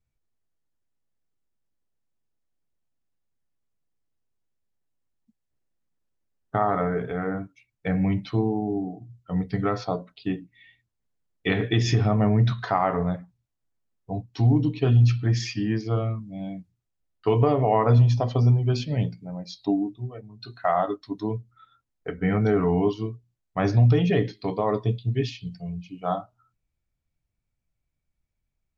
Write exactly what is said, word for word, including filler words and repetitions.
Cara, é, é muito, é muito engraçado, porque é- esse ramo é muito caro, né? Então, tudo que a gente precisa, né? Toda hora a gente está fazendo investimento, né? Mas tudo é muito caro, tudo é bem oneroso, mas não tem jeito, toda hora tem que investir. Então, a gente já